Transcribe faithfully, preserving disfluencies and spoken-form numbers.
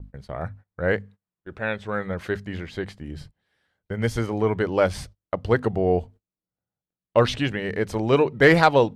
parents are, right? Your parents were in their fifties or sixties, then this is a little bit less applicable. Or excuse me, it's a little, they have a